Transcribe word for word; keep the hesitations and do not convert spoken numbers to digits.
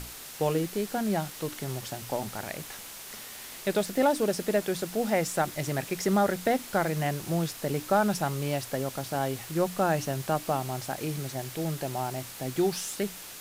politiikan ja tutkimuksen konkareita. Ja tuossa tilaisuudessa pidetyissä puheissa esimerkiksi Mauri Pekkarinen muisteli kansanmiestä, joka sai jokaisen tapaamansa ihmisen tuntemaan, että Jussi